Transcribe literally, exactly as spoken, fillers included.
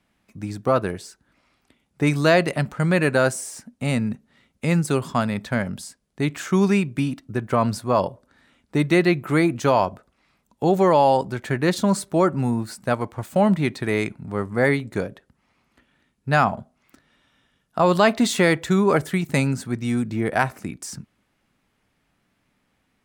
these brothers. They led and permitted us in, in Zulkharnain terms. They truly beat the drums well. They did a great job. Overall, the traditional sport moves that were performed here today were very good. Now, I would like to share two or three things with you, dear athletes.